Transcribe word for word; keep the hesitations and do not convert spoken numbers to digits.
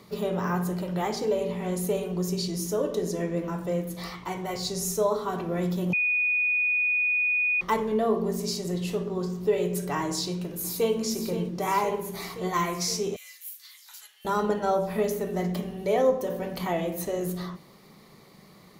came out to congratulate her, saying Busi, she's so deserving of it and that she's so hardworking. And we know Busi, she's a triple threat, guys. She can sing, she can dance, like she is a phenomenal person that can nail different characters.